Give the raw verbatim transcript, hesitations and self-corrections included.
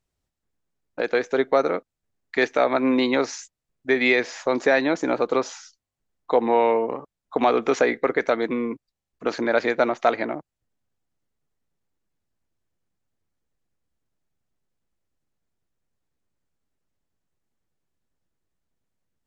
la de Toy Story cuatro, que estaban niños de diez once años y nosotros como, como adultos ahí porque también nos genera cierta nostalgia, ¿no?